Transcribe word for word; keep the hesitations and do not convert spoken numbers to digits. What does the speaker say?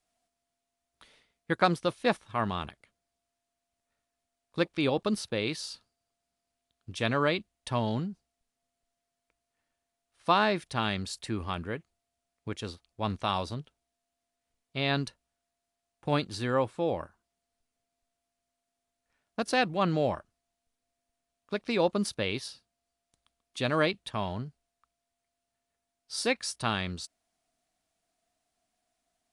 Here comes the fifth harmonic. Click the open space, generate tone, five times two hundred, which is one thousand, and zero point zero four. Let's add one more. Click the open space, generate tone, six times